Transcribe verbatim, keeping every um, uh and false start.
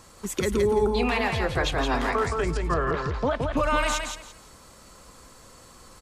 Schedule. You might have to refresh my memory. First things first. Let's put on a sh